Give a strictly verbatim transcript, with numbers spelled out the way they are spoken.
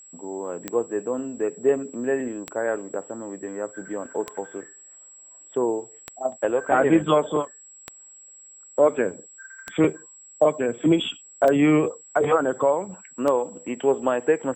go uh, because they don't. They, them immediately you carry out with assignment with them. You have to be on oath also. So hello, can you hear me? Also okay. Okay, finish. Are you are you on a call? No, it was my text message.